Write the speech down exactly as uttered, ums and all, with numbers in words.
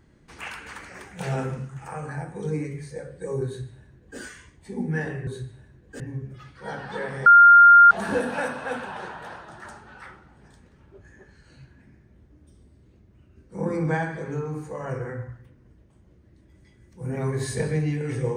Um, I'll happily accept those two men who clap their hands. Going back a little farther, when I was seven years old,